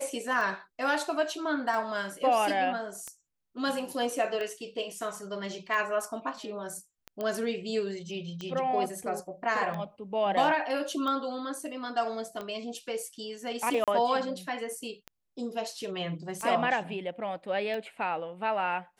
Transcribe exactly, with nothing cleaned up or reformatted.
pesquisar? Eu acho que eu vou te mandar umas. Eu sigo Bora. umas, umas influenciadoras que tem, são assim, donas de casa, elas compartilham umas, umas reviews de, de, de, de coisas que elas Pronto, compraram. pronto, bora. Bora, eu te mando umas, você me manda umas também, a gente pesquisa, e se Ai, for, a gente ótimo. faz esse investimento, vai ser Ai, ótimo. maravilha, pronto. Aí eu te falo, vá lá.